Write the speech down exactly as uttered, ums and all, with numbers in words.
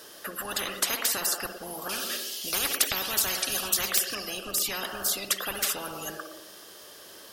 wurde in Texas geboren, lebt aber seit ihrem sechsten Lebensjahr in Südkalifornien.